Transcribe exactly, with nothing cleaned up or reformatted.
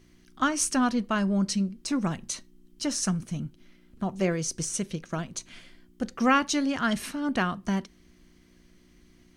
I started by wanting to write, just something, not very specific, right? But gradually I found out that